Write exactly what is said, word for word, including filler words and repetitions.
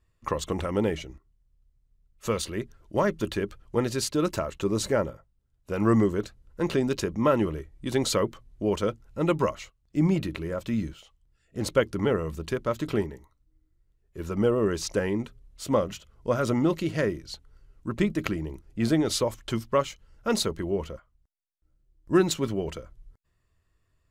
Cross-contamination. Firstly, wipe the tip when it is still attached to the scanner. Then remove it and clean the tip manually using soap, water and a brush immediately after use. Inspect the mirror of the tip after cleaning. If the mirror is stained, smudged or has a milky haze, repeat the cleaning using a soft toothbrush and soapy water. Rinse with water.